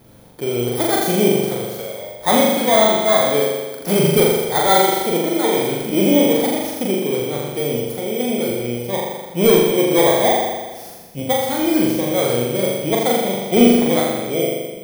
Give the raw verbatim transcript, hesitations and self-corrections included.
그 살짝 지진이 있었어요. 밤에 투자하니까 이제 늦게 나가는 스킬이 끝나고 요즘은 뭐 살짝 스킬이 있거든요. 그때는 이천일 년인가 이 년이어서 눈에 들어가서 이 박 삼 일을 있었나 그랬는데 이 박 삼 일 동안 거의 잠을 안 자고